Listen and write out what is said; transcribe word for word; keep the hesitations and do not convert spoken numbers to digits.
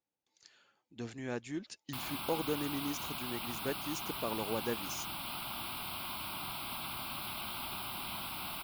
Devenu adulte, il fut ordonné ministre d'une église baptiste par le roi Davis.